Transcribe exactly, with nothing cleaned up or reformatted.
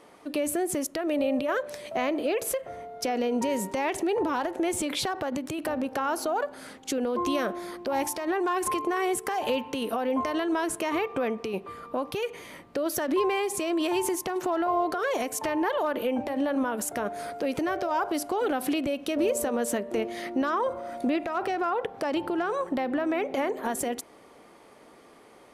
Education system in India and it's challenges. That's mean Bharat में शिक्षा पद्धति का विकास और चुनौतियाँ। तो एक्सटर्नल मार्क्स कितना है इसका अस्सी और इंटरनल मार्क्स क्या है बीस। ओके, तो सभी में सेम यही सिस्टम फॉलो होगा एक्सटर्नल और इंटरनल मार्क्स का। तो इतना तो आप इसको रफली देख के भी समझ सकते हैं। Now we talk about curriculum development and assets.